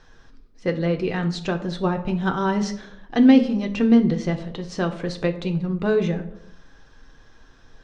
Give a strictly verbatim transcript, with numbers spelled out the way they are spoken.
said Lady Anne Struthers, wiping her eyes, and making a tremendous effort at self-respecting composure.